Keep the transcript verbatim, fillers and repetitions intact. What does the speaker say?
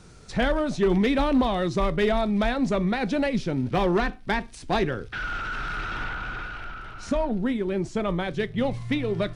Terrors you meet on Mars are beyond man's imagination. The Rat-Bat Spider. So real in Cinemagic, you'll feel the